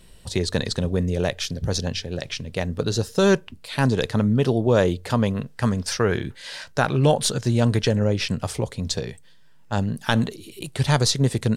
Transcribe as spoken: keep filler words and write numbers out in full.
is going to, is going to win the election, the presidential election again. But there's a third candidate, kind of middle way, coming coming through that lots of the younger generation are flocking to. Um, and it could have a significant